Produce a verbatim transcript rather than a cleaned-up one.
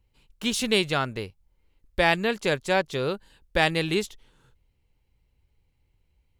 किश नेईं जानदे। पैनल चर्चा च पैनलिस्ट